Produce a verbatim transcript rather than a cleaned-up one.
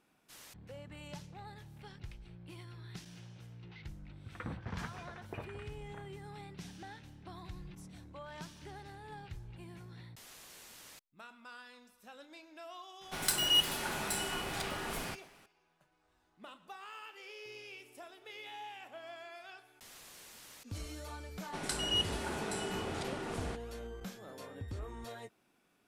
Baby, I wanna fuck you. I wanna feel you in my bones. Boy, I'm gonna love you. My mind's telling me no. My body's telling me yes. Do you wanna fly?